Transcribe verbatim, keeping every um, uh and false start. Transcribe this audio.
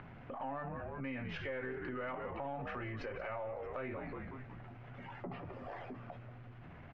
Armed men scattered throughout the palm trees at Al Fayoum.